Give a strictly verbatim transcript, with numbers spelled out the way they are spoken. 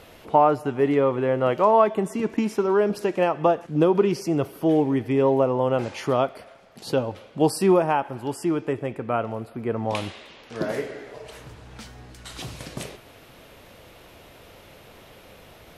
pause the video over there and they're like, oh, I can see a piece of the rim sticking out, but nobody's seen the full reveal, let alone on the truck. So we'll see what happens. We'll see what they think about them once we get them on. Right.